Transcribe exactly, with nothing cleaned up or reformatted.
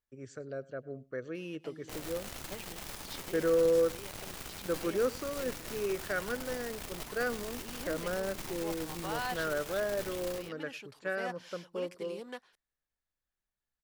y quizás la atrapa un perrito, qué sé yo. Pero lo curioso es que jamás la encontramos, jamás eh, vimos nada raro, no la escuchamos tampoco.